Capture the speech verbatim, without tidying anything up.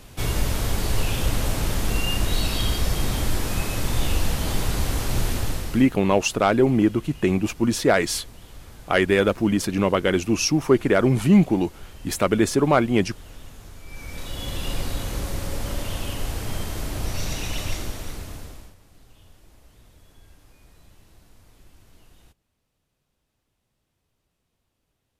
Explicam na Austrália o medo que tem dos policiais. A ideia da polícia de Nova Gales do Sul foi criar um vínculo e estabelecer uma linha de